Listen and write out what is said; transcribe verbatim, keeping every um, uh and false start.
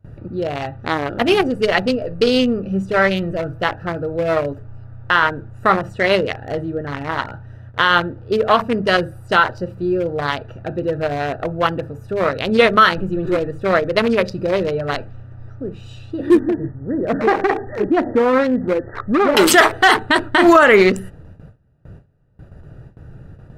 Yeah, um, I think that's just it. I think being historians of that part of the world um, from Australia, as you and I are, um, it often does start to feel like a bit of a, a wonderful story. And you don't mind because you enjoy the story, but then when you actually go there, you're like, holy shit, this is real. Yeah, stories were true. What are you